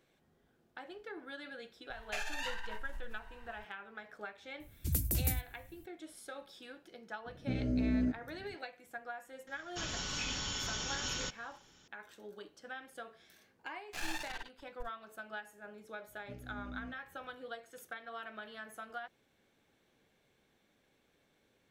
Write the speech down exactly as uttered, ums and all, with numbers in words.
I think they're really, really cute. I like them. They're different. They're nothing that I have in my collection. And I think they're just so cute and delicate. And I really, really like these sunglasses. Not really like a cheap sunglass. They have actual weight to them. So I think that you can't go wrong with sunglasses on these websites. Um, I'm not someone who likes to spend a lot of money on sunglasses.